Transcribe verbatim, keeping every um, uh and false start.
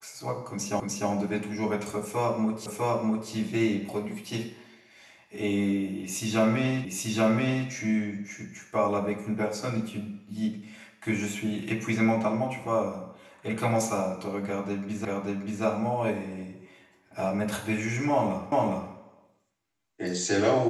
Que ce soit comme si, comme si on devait toujours être fort, moti- fort, motivé et productif. Et si jamais, si jamais tu, tu, tu parles avec une personne et tu dis que je suis épuisé mentalement, tu vois, elle commence à te regarder bizarre- bizarrement et à mettre des jugements là. là. Et c'est là où